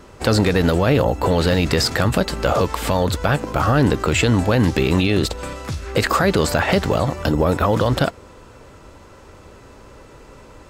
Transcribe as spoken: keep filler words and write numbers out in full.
doesn't get in the way or cause any discomfort. The hook folds back behind the cushion when being used. It cradles the head well and won't hold on to